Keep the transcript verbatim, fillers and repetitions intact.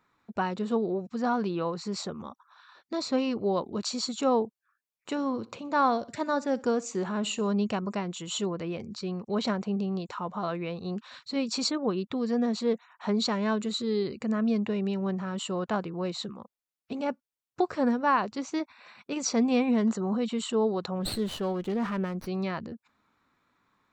我本来就说我不知道理由是什么，那所以我我其实就就听到看到这个歌词，他说你敢不敢直视我的眼睛？我想听听你逃跑的原因。所以其实我一度真的是很想要，就是跟他面对面问他说，到底为什么？应该不可能吧？就是一个成年人怎么会去说我同事说？我觉得还蛮惊讶的。